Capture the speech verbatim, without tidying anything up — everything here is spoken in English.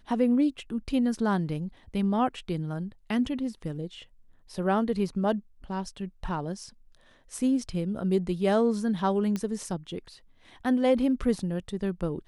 Having reached Utina's landing, they marched inland, entered his village, surrounded his mud-plastered palace, seized him amid the yells and howlings of his subjects, and led him prisoner to their boat.